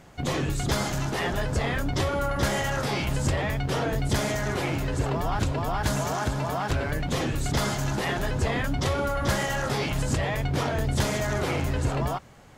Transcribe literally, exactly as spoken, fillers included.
Just and a temporary secretary is what, what, what, what, or just and a temporary secretary is what.